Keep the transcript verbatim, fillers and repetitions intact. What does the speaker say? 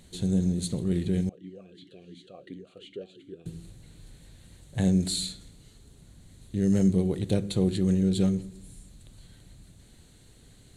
and then it's not really doing what you want it to do, and you start getting frustrated with it. And you remember what your dad told you when you was young.